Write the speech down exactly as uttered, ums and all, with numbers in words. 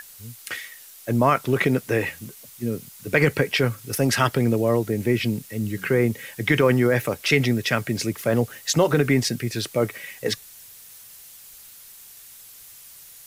And Mark, looking at the, you know, the bigger picture, the things happening in the world, the invasion in Ukraine, a good on UEFA changing the Champions League final. It's not going to be in Saint Petersburg. It's